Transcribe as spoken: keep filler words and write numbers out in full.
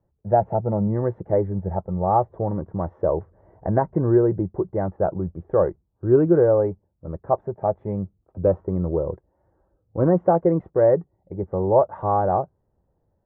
That's happened on numerous occasions. It happened last tournament to myself, and that can really be put down to that loopy throat. Really good early, when the cups are touching, it's the best thing in the world. When they start getting spread, it gets a lot harder